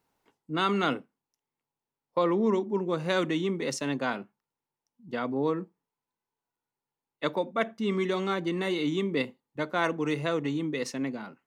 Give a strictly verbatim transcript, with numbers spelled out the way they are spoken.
Namnal: hol wuro ɓurgo hewde yimɓe e Senegal? Jaabowol: e ko batti million ŋaji nayi e yimɓe, Dakar ɓuri hewde yimɓe e Senegal.